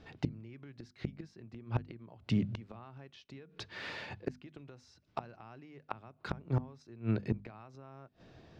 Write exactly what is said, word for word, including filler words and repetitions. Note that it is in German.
dem Nebel des Krieges, in dem halt eben auch die, die Wahrheit stirbt. Es geht um das Al-Ali Arab Krankenhaus in, in Gaza.